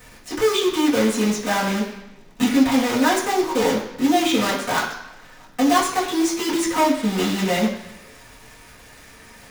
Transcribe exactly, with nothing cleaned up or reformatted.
Suppose you do then see Miss Browning. You can pay her a nice long call, you know she likes that, and ask after Miss Phoebe's cold for me, you know.